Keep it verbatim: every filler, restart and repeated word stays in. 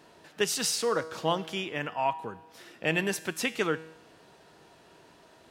that's just sort of clunky and awkward. And in this particular